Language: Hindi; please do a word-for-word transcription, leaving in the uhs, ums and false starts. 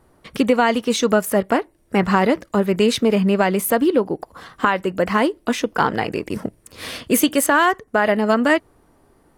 कि दिवाली के शुभ अवसर पर मैं भारत और विदेश में रहने वाले सभी लोगों को हार्दिक बधाई और शुभकामनाएं देती हूँ। इसी के साथ बारह नवंबर